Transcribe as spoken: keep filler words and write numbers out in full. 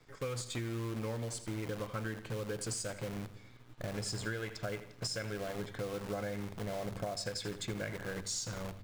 close to normal speed of one hundred kilobits a second, and this is really tight assembly language code running, you know, on a processor at two megahertz. So